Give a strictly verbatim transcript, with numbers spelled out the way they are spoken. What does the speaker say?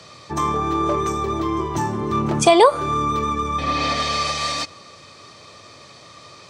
चलो।